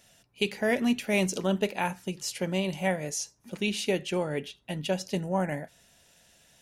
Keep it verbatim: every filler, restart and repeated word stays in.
He currently trains Olympic athletes Tremaine Harris, Felicia George, and Justin Warner.